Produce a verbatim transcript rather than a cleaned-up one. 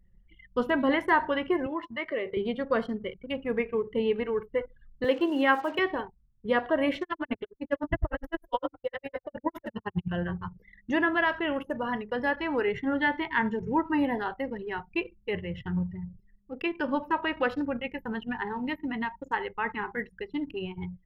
तो उसमें भले से आपको देखिए रूट्स दिख रहे थे, ये जो क्वेश्चन थे, ठीक है, क्यूबिक रूट थे, ये भी रूट थे, लेकिन ये आपका क्या था, ये आपका रेशनल नंबर निकला कि जब हमने फर्स्ट से सॉल्व किया तो आपका रूट से बाहर निकल रहा था। जो नंबर आपके रूट से बाहर निकल जाते हैं वो रेशनल हो जाते हैं, एंड जो रूट में ही रह जाते हैं वही आपके इर्रेशनल होते हैं। ओके, तो होप्स आपको ये क्वेश्चन पूरी तरीके से समझ में आए होंगे। तो मैंने आपको सारे पार्ट यहाँ पर डिस्कशन किए हैं।